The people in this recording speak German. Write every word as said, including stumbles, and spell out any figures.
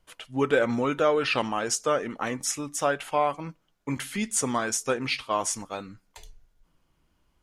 wurde er moldauischer Meister im Einzelzeitfahren und Vizemeister im Straßenrennen.